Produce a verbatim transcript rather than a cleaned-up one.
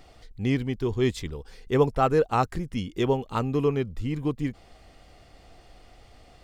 নির্মিত হয়েছিল এবং তাদের আকৃতি এবং আন্দোলনের ধীর গতির